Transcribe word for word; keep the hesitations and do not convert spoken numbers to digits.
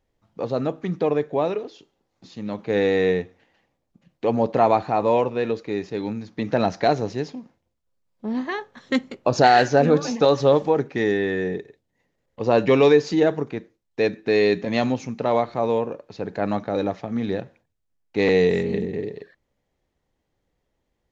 o sea, no pintor de cuadros, sino que como trabajador de los que según pintan las casas y eso. Ajá. O sea, es algo No, no. chistoso porque, o sea, yo lo decía porque te- te- teníamos un trabajador cercano acá de la familia Sí. que,